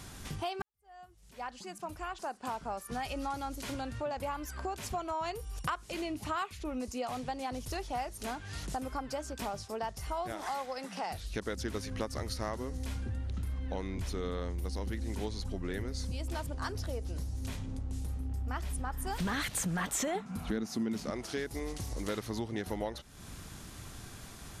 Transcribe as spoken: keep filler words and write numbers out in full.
Hey Matze! Ja, du stehst vom Karstadt-Parkhaus, ne? In neunundneunzig in Fulda. Wir haben es kurz vor neun. Ab in den Fahrstuhl mit dir. Und wenn du ja nicht durchhältst, ne? Dann bekommt Jessica aus Fulda tausend ja. Euro in Cash. Ich habe ja erzählt, dass ich Platzangst habe. Und äh, das auch wirklich ein großes Problem ist. Wie ist denn das mit Antreten? Macht's Matze? Macht's Matze? Ich werde es zumindest antreten und werde versuchen, hier vor morgens...